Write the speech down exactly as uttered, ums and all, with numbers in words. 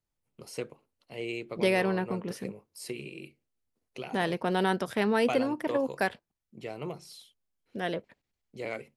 No sé, pues. Ahí para Llegar a cuando una nos conclusión. antojemos. Sí, Dale, claro. cuando nos antojemos ahí Para el tenemos que antojo. rebuscar. Ya nomás. Dale. Ya, Gaby.